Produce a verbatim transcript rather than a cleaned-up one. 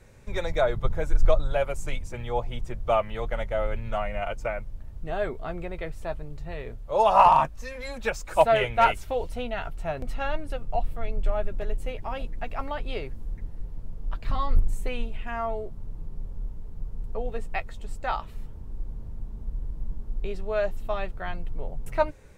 I'm going to go, because it's got leather seats and your heated bum, you're going to go a nine out of ten. No, I'm going to go seven too. Oh, you just copying me. So that's me. fourteen out of ten. In terms of offering drivability, I, I, I'm like you. I can't see how all this extra stuff is worth five grand more. It's come